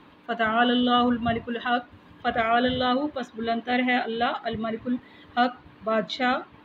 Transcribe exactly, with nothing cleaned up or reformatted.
फ़तआलल्लाहुल molecule हक़। फ़तआलल्लाहु पस बुलंदतर है अल्लाह, अल मलिकुल हक़ बादशाह